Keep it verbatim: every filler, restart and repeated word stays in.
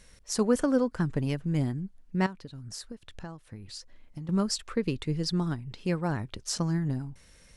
So with a little company of men, mounted on swift palfreys, and most privy to his mind, he arrived at Salerno.